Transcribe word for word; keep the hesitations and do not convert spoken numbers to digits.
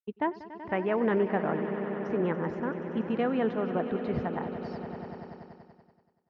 Traieu una mica d'oli, si n'hi ha massa, i tireu-hi els ous batuts i salats.